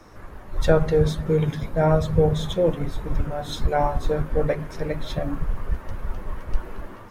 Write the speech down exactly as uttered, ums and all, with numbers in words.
Charters built large box stores with a much larger product selection.